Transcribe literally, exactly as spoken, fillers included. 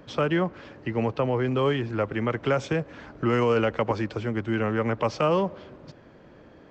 Rosario, y como estamos viendo hoy es la primer clase luego de la capacitación que tuvieron el viernes pasado.